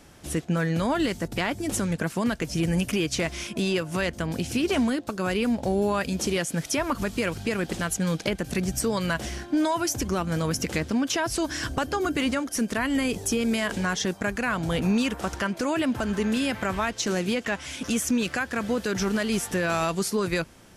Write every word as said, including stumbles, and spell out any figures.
ноль ноль. Это пятница, у микрофона Катерина Некречия. И в этом эфире мы поговорим о интересных темах. Во-первых, первые пятнадцать минут это традиционно новости, главные новости к этому часу. Потом мы перейдем к центральной теме нашей программы. Мир под контролем, пандемия, права человека и СМИ. Как работают журналисты в условиях